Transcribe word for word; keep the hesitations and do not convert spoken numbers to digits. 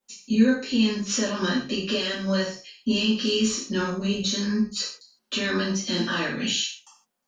European settlement began with Yankees, Norwegians, Germans, and Irish.